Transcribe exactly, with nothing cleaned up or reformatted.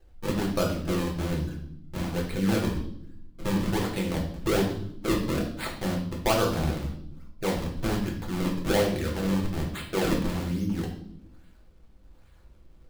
Everybody doing the canoe, and working on board over on the butterman, or going to create all their own story video.